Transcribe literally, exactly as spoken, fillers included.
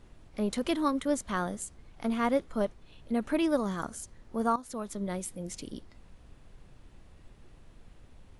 and he took it home to his palace and had it put in a pretty little house with all sorts of nice things to eat.